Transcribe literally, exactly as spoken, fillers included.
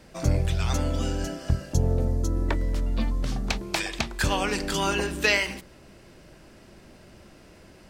Onkel Amre, med det kolde, grønne vand.